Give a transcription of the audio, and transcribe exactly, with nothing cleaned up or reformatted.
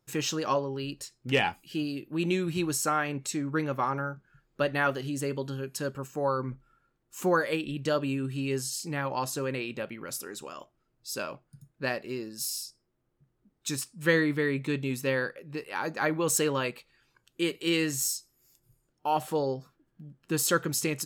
officially All Elite. Yeah. He we knew he was signed to Ring of Honor, but now that he's able to to perform for A E W, he is now also an A E W wrestler as well. So that is just very, very good news there. I, I will say, like, it is awful, the circumstances